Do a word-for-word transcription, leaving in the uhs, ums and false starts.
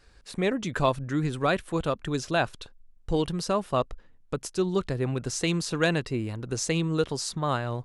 Smerdyakov drew his right foot up to his left, pulled himself up, but still looked at him with the same serenity and the same little smile.